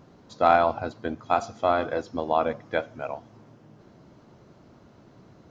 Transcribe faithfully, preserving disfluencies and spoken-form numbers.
style has been classified as melodic death metal.